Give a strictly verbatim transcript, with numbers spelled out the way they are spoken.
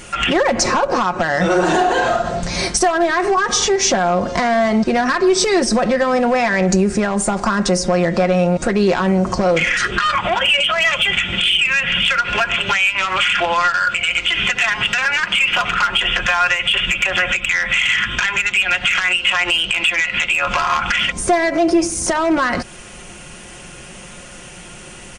You're a tub hopper. So, I mean, I've watched your show, and, you know, how do you choose what you're going to wear, and do you feel self-conscious while you're getting pretty unclothed? Um, well, usually I just choose sort of what's laying on the floor. It, it just depends, but I'm not too self-conscious about it, just because I figure I'm going to be on a tiny, tiny internet video box. Sarah, thank you so much.